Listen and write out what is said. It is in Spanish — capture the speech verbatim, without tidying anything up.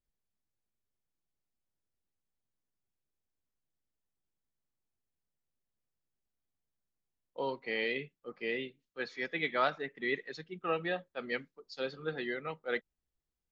Ok, ok. Pues fíjate que acabas de escribir. Eso aquí en Colombia también suele ser un desayuno, pero